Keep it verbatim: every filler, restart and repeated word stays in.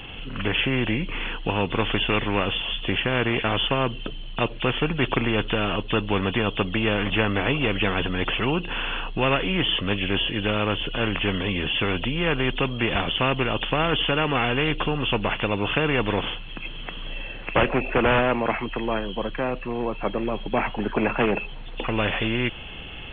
بشيري، وهو بروفيسور واستشاري أعصاب الطفل بكلية الطب والمدينة الطبية الجامعية بجامعة الملك سعود، ورئيس مجلس إدارة الجمعية السعودية لطب أعصاب الأطفال. السلام عليكم، صبحك الله بالخير يا بروف. وعليكم السلام ورحمة الله وبركاته، وأسعد الله صباحكم بكل خير. الله يحييك.